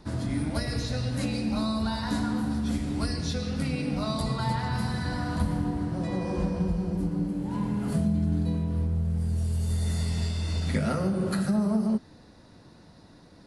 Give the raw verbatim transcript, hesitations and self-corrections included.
She went to me all out, she went to me all out. Come, come.